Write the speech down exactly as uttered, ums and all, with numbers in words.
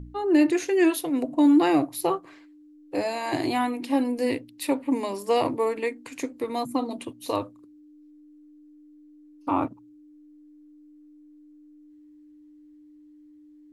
Ne düşünüyorsun bu konuda yoksa e, yani kendi çapımızda böyle küçük bir masa mı tutsak?